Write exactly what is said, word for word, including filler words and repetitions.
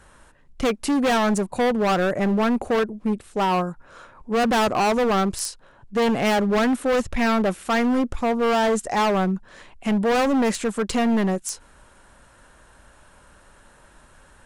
Take two gallons of cold water and one quart wheat flour. Rub out all the lumps. Then add one-fourth pound of finely pulverized alum and boil the mixture for ten minutes.